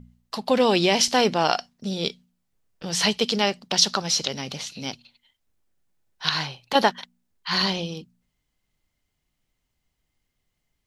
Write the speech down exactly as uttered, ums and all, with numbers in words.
心を癒したい場に、もう最適な場所かもしれないですね。はい。ただ、はい。